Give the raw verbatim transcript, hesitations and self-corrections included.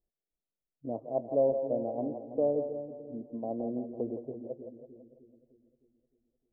Nach Ablauf seiner Amtszeit blieb Manning politisch aktiv.